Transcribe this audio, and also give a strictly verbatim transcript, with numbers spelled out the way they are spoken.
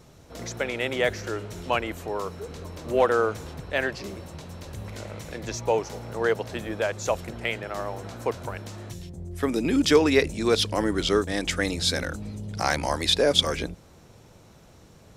Expending any extra money for water, energy, uh, and disposal. And we're able to do that self-contained in our own footprint. From the new Joliet U S Army Reserve and Training Center, I'm Army Staff Sergeant